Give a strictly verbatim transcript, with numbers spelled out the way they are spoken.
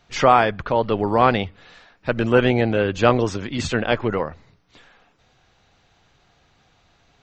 tribe called the Waorani had been living in the jungles of eastern Ecuador.